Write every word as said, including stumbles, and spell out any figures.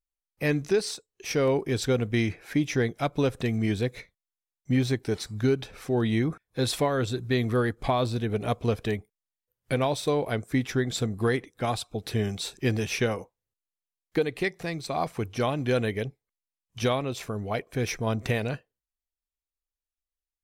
And this show is going to be featuring uplifting music, music that's good for you, as far as it being very positive and uplifting. And also, I'm featuring some great gospel tunes in this show. Going to kick things off with John Dunnigan. John is from Whitefish, Montana.